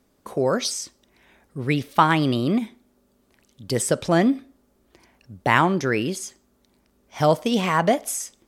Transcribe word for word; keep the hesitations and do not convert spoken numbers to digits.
course, refining, discipline, boundaries, healthy habits,